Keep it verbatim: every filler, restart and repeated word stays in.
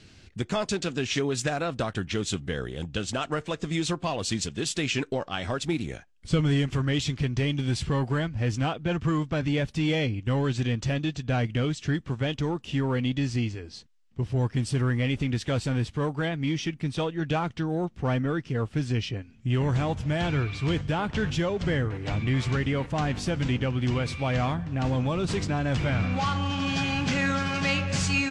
The content of this show is that of Doctor Joseph Berry and does not reflect the views or policies of this station or iHeartMedia. Some of the information contained in this program has not been approved by the F D A, nor is it intended to diagnose, treat, prevent, or cure any diseases. Before considering anything discussed on this program, you should consult your doctor or primary care physician. Your Health Matters with Doctor Joe Berry on News Radio five seventy W S Y R, now on one oh six point nine F M. One